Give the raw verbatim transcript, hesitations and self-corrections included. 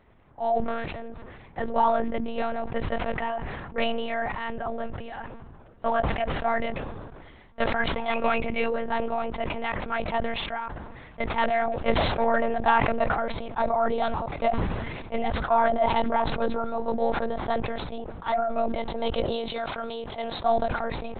all versions, as well as the Diono Pacifica, Rainier, and Olympia. So let's get started. The first thing I'm going to do is I'm going to connect my tether strap. The tether is stored in the back of the car seat. I've already unhooked it. In this car, the headrest was removable for the center seat. I removed it to make it easier for me to install the car seat.